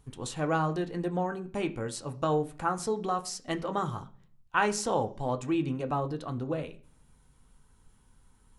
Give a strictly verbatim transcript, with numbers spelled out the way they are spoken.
It was heralded in the morning papers of both Council Bluffs and Omaha. I saw Pod reading about it on the way.